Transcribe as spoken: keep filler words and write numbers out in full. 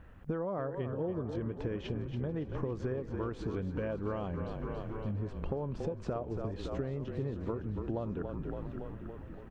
There are, in Oldham's imitation, many prosaic verses and bad rhymes, and his poem sets out with a strange inadvertent blunder.